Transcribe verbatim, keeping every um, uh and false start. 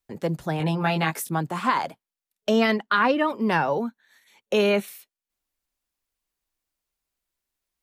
than planning my next month ahead. And I don't know if